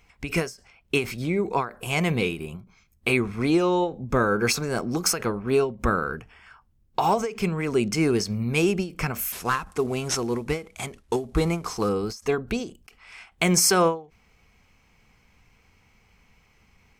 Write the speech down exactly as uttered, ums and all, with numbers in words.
Because if you are animating a real bird or something that looks like a real bird, all they can really do is maybe kind of flap the wings a little bit and open and close their beak. And so